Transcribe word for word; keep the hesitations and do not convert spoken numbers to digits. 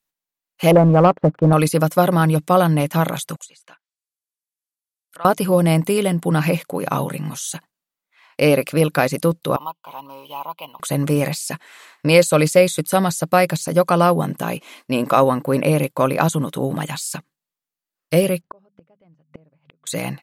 Helen ja lapsetkin olisivat varmaan jo palanneet harrastuksista. Raatihuoneen tiilenpuna hehkui auringossa. Erik vilkaisi tuttua makkaranmyyjää rakennuksen vieressä. Mies oli seissyt samassa paikassa joka lauantai, niin kauan kuin Eerikko oli asunut Uumajassa. Erik kohotti kätensä tervehdykseen.